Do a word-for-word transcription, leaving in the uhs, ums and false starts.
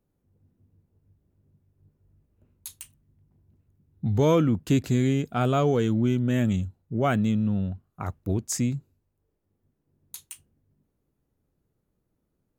Bọ́ọ̀lù kékeré aláwọ̀ ewé mẹ́rin wà nínú àpótí.